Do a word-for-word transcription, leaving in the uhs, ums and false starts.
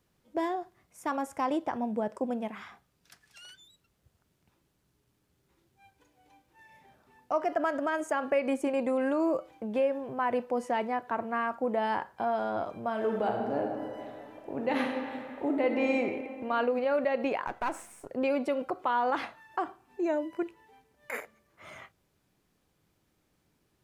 Bal sama sekali tak membuatku menyerah. Oke teman-teman, sampai di sini dulu game mariposanya karena aku udah uh, malu banget. Udah udah di malunya udah di atas, di ujung kepala. Ah, ya ampun.